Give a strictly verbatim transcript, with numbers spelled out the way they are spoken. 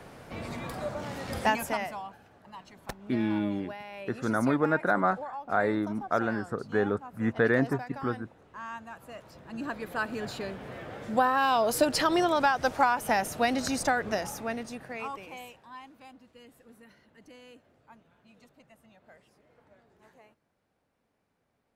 That's it. Y es una muy buena trama. Ahí hablan de, eso, de los diferentes tipos de... Wow. So tell me a little about the process. When did you start this? When did you create these? Okay, I invented this. It was a, a day, and you just put this in your purse.